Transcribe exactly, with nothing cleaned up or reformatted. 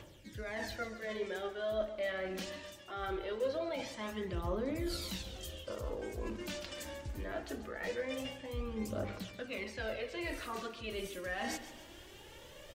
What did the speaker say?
dress from Brandy Melville, and um, it was only seven dollars, so not to brag or anything, but okay, so it's like a complicated dress.